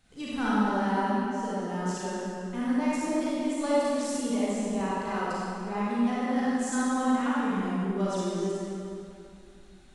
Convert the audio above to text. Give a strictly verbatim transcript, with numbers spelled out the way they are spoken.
"You come, my lad," said the master, and the next minute his legs receded as he backed out, dragging evidently someone after him who was resisting.